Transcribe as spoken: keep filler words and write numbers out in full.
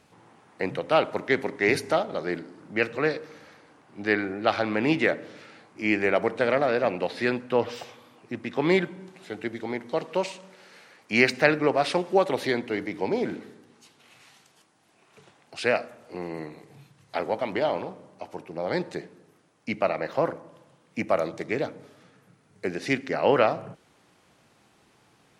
en total. ¿Por qué? Porque esta, la del miércoles de las Almenillas y de la Puerta de Granada, eran doscientos y pico mil, ciento y pico mil cortos, y esta, el global, son cuatrocientos y pico mil. O sea, mmm, algo ha cambiado, ¿no? Afortunadamente, y para mejor, y para Antequera. Es decir, que ahora